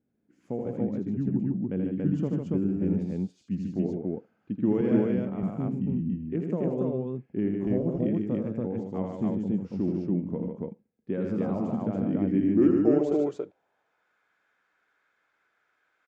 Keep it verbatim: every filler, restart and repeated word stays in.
For at få til jul, Malte Gyltoft ved hans spisebord. Det gjorde jeg en aften i efteråret, kort efter at vores afsnit om Sohn kom. Det er altså et afsnit, der ligger lidt i møllebordet.